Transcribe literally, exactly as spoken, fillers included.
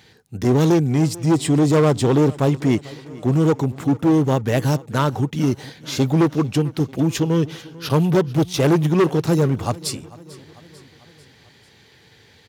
দেওয়ালের নিচ দিয়ে চলে যাওয়া জলের পাইপে কোনো রকম ফুটো বা ব্যাঘাত না ঘটিয়ে সেগুলো পর্যন্ত পৌঁছানোয় সম্ভাব্য চ্যালেঞ্জগুলোর কথাই আমি ভাবছি।